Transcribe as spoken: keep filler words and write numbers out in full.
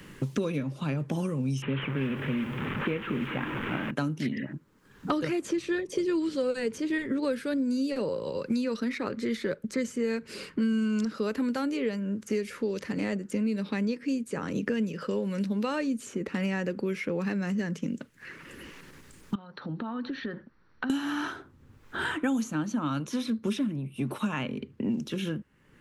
多元化，要包容一些，是不是可以接触一下呃当地人？ OK， 其实其实无所谓。其实如果说你有你有很少这是这些嗯和他们当地人接触谈恋爱的经历的话，你也可以讲一个你和我们同胞一起谈恋爱的故事，我还蛮想听的。哦，同胞就是啊，让我想想啊，就是不是很愉快，嗯，就是